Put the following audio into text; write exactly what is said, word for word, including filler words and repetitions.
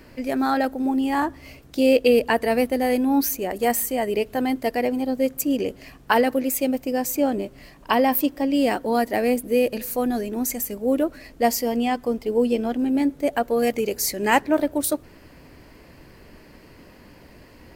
El llamado a la comunidad que eh, a través de la denuncia, ya sea directamente a Carabineros de Chile, a la Policía de Investigaciones, a la Fiscalía o a través del Fono Denuncia Seguro, la ciudadanía contribuye enormemente a poder direccionar los recursos